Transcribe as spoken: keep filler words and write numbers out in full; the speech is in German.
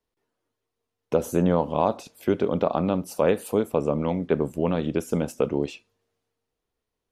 Das Seniorat führte unter anderem zwei Vollversammlungen der Bewohner jedes Semester durch.